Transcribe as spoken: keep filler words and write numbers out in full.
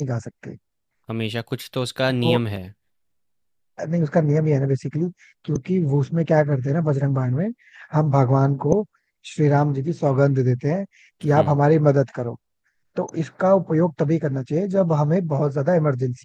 नहीं गा सकते। हमेशा कुछ तो उसका वो नियम है। नहीं, उसका नियम ही है ना बेसिकली, क्योंकि वो उसमें क्या करते हैं ना बजरंग बाण में, हम भगवान को श्री राम जी की सौगंध देते हैं कि आप हम्म। हमारी मदद करो। तो इसका उपयोग तभी करना चाहिए जब हमें बहुत ज्यादा इमरजेंसी